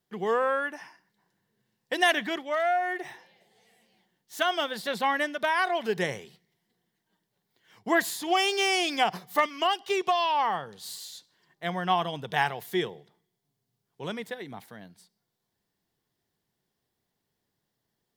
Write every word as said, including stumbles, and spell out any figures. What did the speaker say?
word? Isn't that a good word? Some of us just aren't in the battle today. We're swinging from monkey bars, and we're not on the battlefield. Well, let me tell you, my friends.